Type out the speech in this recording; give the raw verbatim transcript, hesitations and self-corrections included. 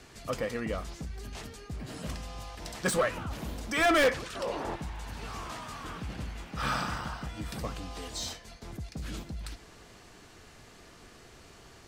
Okay, here we go. This way! Damn it! You fucking bitch.